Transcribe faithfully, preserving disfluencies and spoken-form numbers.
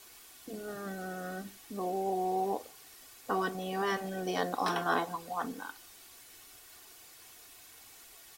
อืมรู้แต่วันนี้แว่นเรียนออนไลน์ทั้งวันอะ